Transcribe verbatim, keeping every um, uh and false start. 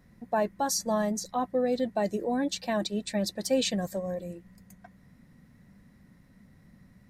by bus lines operated by the Orange County Transportation Authority.